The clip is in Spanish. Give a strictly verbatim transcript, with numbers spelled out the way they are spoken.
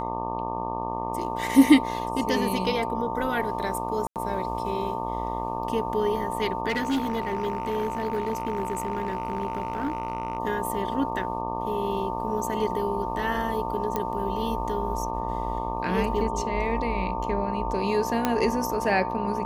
Sí. Entonces sí. sí quería como probar otras cosas, a ver qué, qué podía hacer. Pero sí, generalmente salgo los fines de semana con mi papá a hacer ruta. Eh, como salir de Bogotá y conocer pueblitos. Ay, qué chévere, qué bonito. Y usan esos, o sea, como si